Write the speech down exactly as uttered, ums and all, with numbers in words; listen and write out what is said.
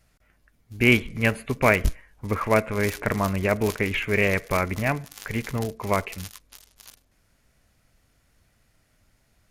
«Бей, не отступай!» – выхватывая из кармана яблоко и швыряя по огням, крикнул Квакин.